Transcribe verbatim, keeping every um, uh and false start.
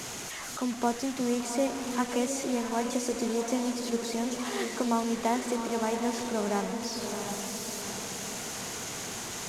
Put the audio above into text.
Com pot intuir-se, aquests llenguatges utilitzen instruccions com a unitats de treball dels programes.